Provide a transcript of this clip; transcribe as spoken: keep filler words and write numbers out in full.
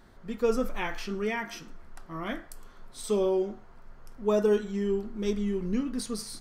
because of action reaction. All right. So whether you maybe you knew this was